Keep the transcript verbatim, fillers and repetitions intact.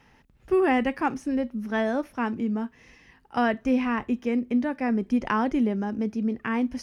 Puha, der kom sådan lidt vrede frem i mig. Og det har igen intet at gøre med dit eget dilemma, men det er min egen